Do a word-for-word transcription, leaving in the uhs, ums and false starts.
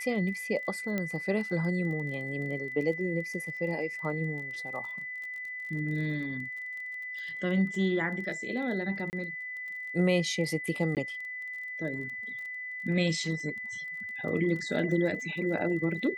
بُصّي أنا نِفْسي أصلًا أسافرها في الهانيمون، يعني من البلاد اللي نِفْسي أسافرها أوي في هانيمون بصراحة. إمم. طَب أنتِ عندِك أسئلة والّا أنا أكمّل؟ ماشي يا ستي كمّلي. طيب، ماشي يا ستي، هاقول لِك سؤال دلوقتي حلو أوي برضه.